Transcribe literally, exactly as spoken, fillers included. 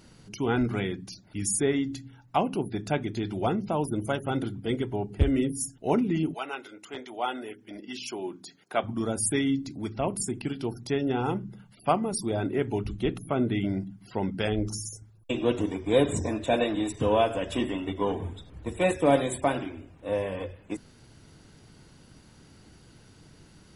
two hundred. He said out of the targeted one thousand five hundred bankable permits, only one hundred twenty-one have been issued. Kabudura said without security of tenure, farmers were unable to get funding from banks. We go to the gates and challenges towards achieving the goals. The first one is funding. Uh,